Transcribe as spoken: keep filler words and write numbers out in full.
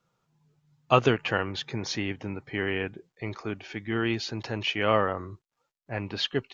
Other terms conceived in the period include figurae sententiarum and descripti.